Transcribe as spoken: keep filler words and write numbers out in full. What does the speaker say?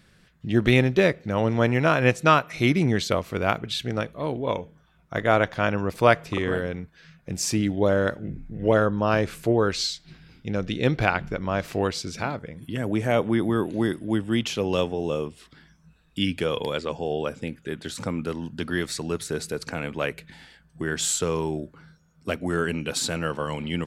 you're being a dick, knowing when you're not. And it's not hating yourself for that, but just being like, oh, whoa, I got to kind of reflect here right. and, and see where, where my force, you know, the impact that my force is having. Yeah, we have, we, we're, we're, we've reached a level of ego as a whole. I think that there's come the degree of solipsis that's kind of like, we're so, like we're in the center of our own universe.